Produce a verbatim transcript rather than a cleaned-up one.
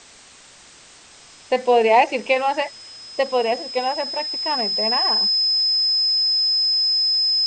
Se podría decir que no hace, se podría decir que no hace prácticamente nada.